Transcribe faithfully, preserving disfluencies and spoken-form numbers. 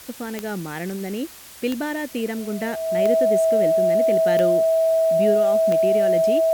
తుఫానుగా మారనుందని, పిల్బారా తీరం గుండా నైరుతి దిశకు వెళ్తుందని తెలిపారు. Bureau of meteorology